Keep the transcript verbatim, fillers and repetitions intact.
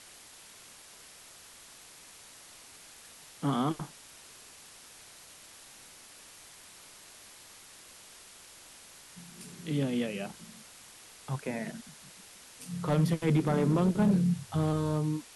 Heeh. Iya iya iya. Oke. Kalau misalnya di Palembang kan, mmm